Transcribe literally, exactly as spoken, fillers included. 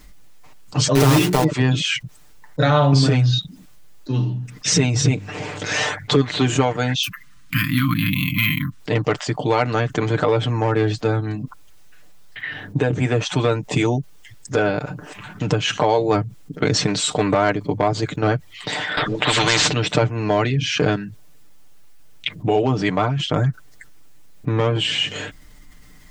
Ali, talvez. Traumas, sim. Tudo. Sim, sim. Todos os jovens, eu, em particular, não é? Temos aquelas memórias da, da vida estudantil, da, da escola, do ensino secundário, do básico, não é? Tudo isso nos traz memórias um, boas e más, não é? Mas